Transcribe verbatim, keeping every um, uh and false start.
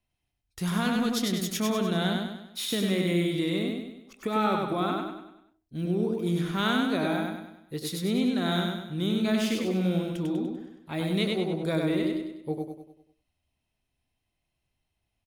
tihariho kintu kyona kishemereire kutwarwa ngu ihanga, ekibiina ningashi omuntu aine obugabe